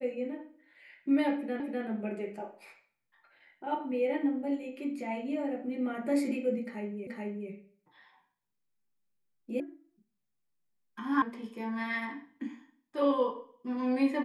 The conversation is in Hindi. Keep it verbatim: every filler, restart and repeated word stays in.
करिए ना, मैं अपना अपना नंबर देता हूँ। आप मेरा नंबर लेके जाइए और अपनी माता श्री को दिखाइए खाइए ये। हाँ ठीक है, मैं तो मम्मी से